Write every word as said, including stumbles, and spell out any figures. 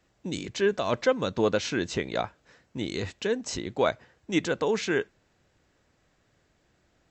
你知道这么多的事情呀？你真奇怪，你这都是……